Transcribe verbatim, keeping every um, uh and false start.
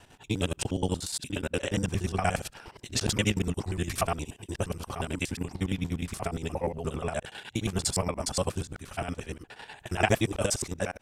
you know, towards, you know, the end of his life. It's just made him look really funny. It's really, really funny and horrible and like, even the society stuff is really fan of him. And I think personally that